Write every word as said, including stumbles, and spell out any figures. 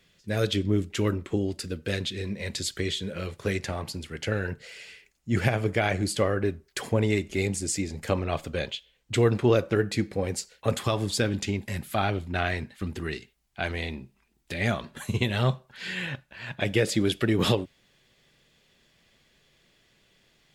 Now that you've moved Jordan Poole to the bench in anticipation of Klay Thompson's return, you have a guy who started twenty-eight games this season coming off the bench. Jordan Poole had thirty-two points on twelve of seventeen and five of nine from three. I mean, damn, you know, I guess he was pretty well.